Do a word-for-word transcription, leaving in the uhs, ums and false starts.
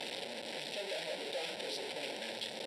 Still got a doctor's appointment.